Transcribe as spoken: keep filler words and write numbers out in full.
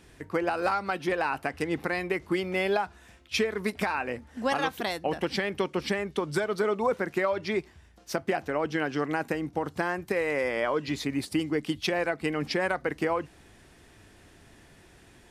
Quella lama gelata che mi prende qui nella cervicale. Guerra fredda. ottocento ottocento zero zero due, perché oggi, sappiatelo, oggi è una giornata importante, oggi si distingue chi c'era o chi non c'era, perché oggi